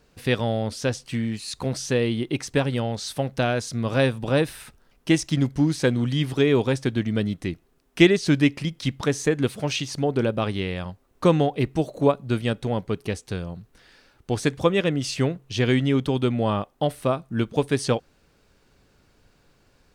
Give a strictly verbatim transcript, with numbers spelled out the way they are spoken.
Références, astuces, conseils, expériences, fantasmes, rêves, bref, qu'est-ce qui nous pousse à nous livrer au reste de l'humanité ? Quel est ce déclic qui précède le franchissement de la barrière ? Comment et pourquoi devient-on un podcasteur ? Pour cette première émission, j'ai réuni autour de moi, enfin, le professeur